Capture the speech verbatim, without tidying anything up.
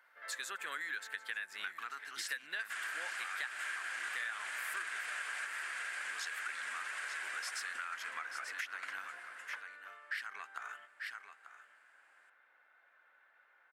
Ce que les autres ont eu, là, ce que le Canadien a eu, il était neuf, trois et quatre. Il était en feu. Josef Klíma, podle scénáře Marka Epsteina, Epsteina, šarlatán, šarlatán.